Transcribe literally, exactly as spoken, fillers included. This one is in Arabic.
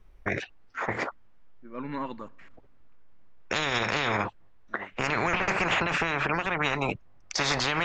ماشي فكرة. بيبقى لونه اخضر. ايوه ايوه يعني، ولكن احنا في, في المغرب يعني تجد جميع